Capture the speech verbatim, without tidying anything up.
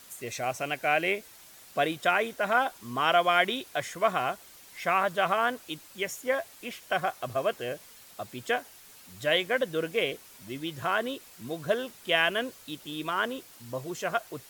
अस्य शासनकाले परिचायितः मारवाड़ी अश्वः शाहजहान् इत्यस्य इष्टः अभवत्, अपि च जयगढ् दुर्गे विविधानि मुघल् क्यानन् इतीमानि बहुशः उत्थितानि।